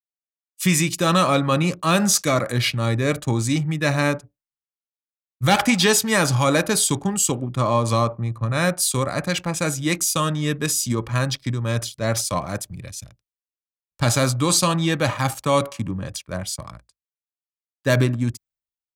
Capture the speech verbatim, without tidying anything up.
فیزیکدان آلمانی آنسگار اشنایدر توضیح می‌دهد وقتی جسمی از حالت سکون سقوط آزاد می‌کند، سرعتش پس از یک ثانیه به سی و پنج کیلومتر در ساعت می‌رسد. پس از دو ثانیه به هفتاد کیلومتر در ساعت. دبلیو تی